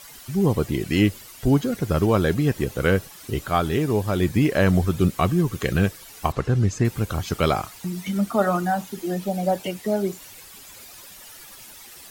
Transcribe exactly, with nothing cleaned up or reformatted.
වූ අවධියේදී පූජාට දරුවා ලැබී ඇති අතර ඒ කාලේ රෝහලේදී ඇය මුහුණ දුන් අභියෝග ගැන අපට මෙසේ ප්‍රකාශ කළා. මෙම කොරෝනා සිටුේෂන් එකත් එක්ක